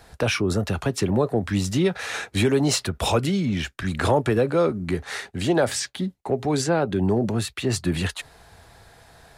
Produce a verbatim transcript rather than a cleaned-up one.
tâche aux interprètes, c'est le moins qu'on puisse dire. Violoniste prodige, puis grand pédagogue, Wieniawski composa de nombreuses pièces de virtu.